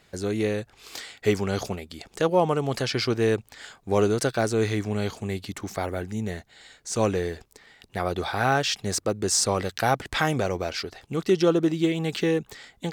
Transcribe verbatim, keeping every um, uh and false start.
غذای حیوانات خونگی. طبق آمار منتشر شده واردات غذای حیوانات خونگی تو فروردین سال نود و هشت نسبت به سال قبل پنج برابر شده. نکته جالب دیگه اینه که این